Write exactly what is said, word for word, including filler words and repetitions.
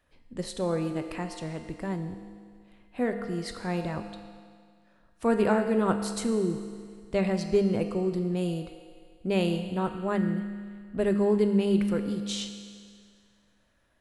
the story that Castor had begun, Heracles cried out, "For the Argonauts too there has been a golden maid, nay, not one, but a golden maid for each."